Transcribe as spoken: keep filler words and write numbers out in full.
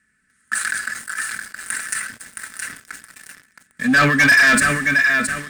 And now we're gonna add. Now we're gonna add. Now we're